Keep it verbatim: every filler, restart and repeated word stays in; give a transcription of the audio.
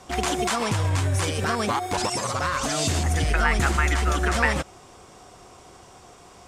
Keep it, keep it going, keep it going. I feel like I might as well come back.